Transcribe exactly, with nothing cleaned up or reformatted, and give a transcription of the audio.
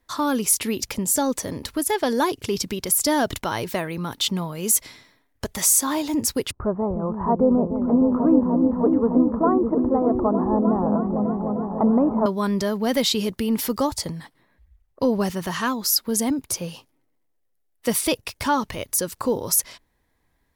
Harley Street consultant was ever likely to be disturbed by very much noise, but the silence which prevailed had in it an ingredient which was inclined to play upon her nerves and made her wonder whether she had been forgotten, or whether the house was empty. The thick carpets, of course,